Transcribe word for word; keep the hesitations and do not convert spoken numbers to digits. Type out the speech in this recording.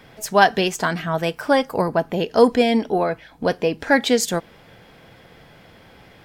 It's what based on how they click or what they open or what they purchased or